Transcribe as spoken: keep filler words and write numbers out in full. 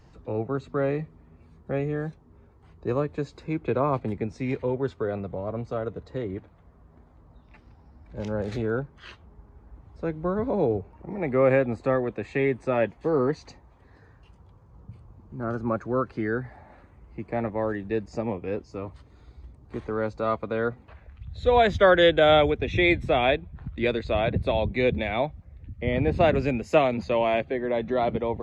overspray right here. They like just taped it off, and you can see overspray on the bottom side of the tape. And right here, it's like, bro, I'm gonna go ahead and start with the shade side first. Not as much work here. He kind of already did some of it, so get the rest off of there. So I started uh, with the shade side, the other side. It's all good now. And this side was in the sun, so I figured I'd drive it over